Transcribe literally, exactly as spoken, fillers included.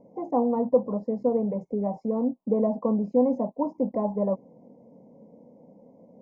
a un alto proceso de investigación de las condiciones acústicas de la